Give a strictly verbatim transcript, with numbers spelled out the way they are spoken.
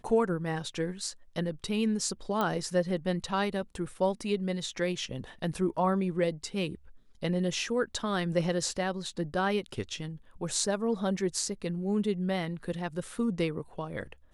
quartermasters and obtain the supplies that had been tied up through faulty administration and through army red tape, and in a short time they had established a diet kitchen where several hundred sick and wounded men could have the food they required.